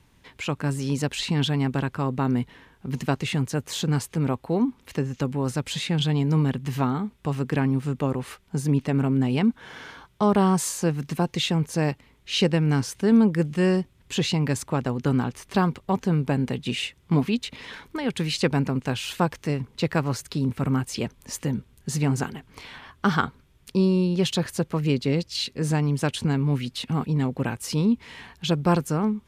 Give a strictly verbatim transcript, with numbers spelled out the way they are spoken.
Przy okazji zaprzysiężenia Baracka Obamy w dwa tysiące trzynastym roku, wtedy to było zaprzysiężenie numer dwa po wygraniu wyborów z Mittem Romneyem, oraz w dwa tysiące siedemnastym, gdy przysięgę składał Donald Trump. O tym będę dziś mówić. No i oczywiście będą też fakty, ciekawostki, informacje z tym związane. Aha, i jeszcze chcę powiedzieć, zanim zacznę mówić o inauguracji, że bardzo